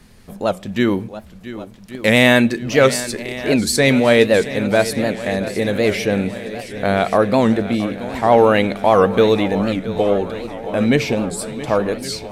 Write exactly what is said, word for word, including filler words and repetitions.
left to do, and just in the same way that investment and innovation uh, are going to be powering our ability to meet bold emissions targets